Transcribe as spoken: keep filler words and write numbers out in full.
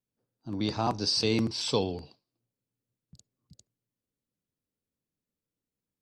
And we have the same soul.